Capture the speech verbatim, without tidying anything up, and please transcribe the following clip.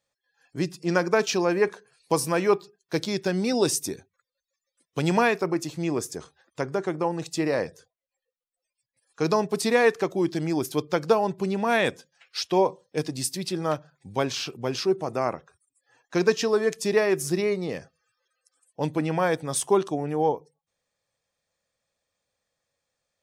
Ведь иногда человек познает какие-то милости, понимает об этих милостях, тогда, когда он их теряет. Когда он потеряет какую-то милость, вот тогда он понимает, что это действительно больш, большой подарок. Когда человек теряет зрение, он понимает, насколько у него